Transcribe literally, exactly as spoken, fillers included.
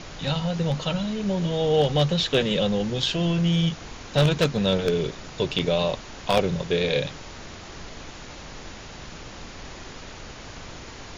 いやーでも辛いものを、まあ確かにあの無性に食べたくなる時があるので、